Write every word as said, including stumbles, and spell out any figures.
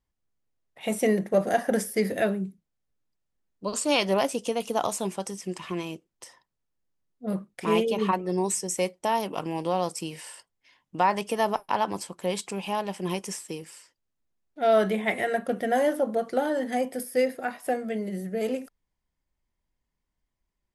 بحيث ان تبقى في اخر الصيف قوي. بصي، هي دلوقتي كده كده اصلا فترة امتحانات. اوكي. معاكي لحد نص ستة يبقى الموضوع لطيف. بعد كده بقى لا، ما تفكريش تروحيها الا في نهاية الصيف. اه دي حقيقة، انا كنت ناوية اظبط لها نهاية الصيف احسن بالنسبة لي.